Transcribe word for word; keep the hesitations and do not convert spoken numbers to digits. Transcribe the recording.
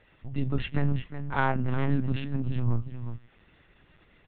Die Bushman are nine Bushman.